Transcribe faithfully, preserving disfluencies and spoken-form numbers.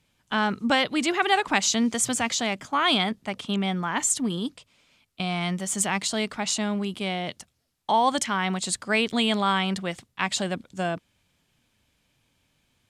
Um, but we do have another question. This was actually a client that came in last week, and this is actually a question we get all the time, which is greatly aligned with actually the, the